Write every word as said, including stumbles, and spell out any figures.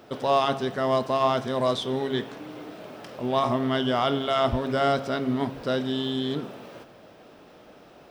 طاعتك وطاعة رسولك. اللهم اجعلنا هداة مهتدين.